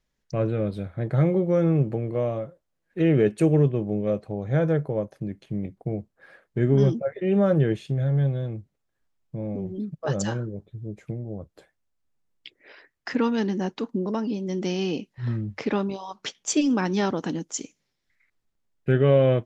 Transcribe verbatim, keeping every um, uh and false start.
맞아, 맞아. 그러니까 한국은 뭔가 일 외적으로도 뭔가 더 해야 될 것 같은 느낌이 있고, 외국은 응, 딱 일만 열심히 하면은, 어, 응, 상관 안 맞아. 하는 것 같아서 좋은 것 같아. 그러면은 나 또 궁금한 게 있는데, 음. 그러면 피칭 많이 하러 다녔지? 제가